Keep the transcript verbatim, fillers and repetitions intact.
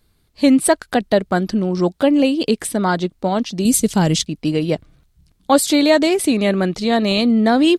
ਹਿੰਸਕ ਕੱਟਰਪੰਥ ਨੂੰ ਰੋਕਣ ਲਈ ਇੱਕ ਸਮਾਜਿਕ ਪਹੁੰਚ ਦੀ ਸਿਫਾਰਿਸ਼ ਕੀਤੀ ਗਈ ਹੈ। ਆਸਟ੍ਰੇਲੀਆ ਦੇ ਸੀਨੀਅਰ ਮੰਤਰੀਆਂ ਨੇ ਨਵੀਂ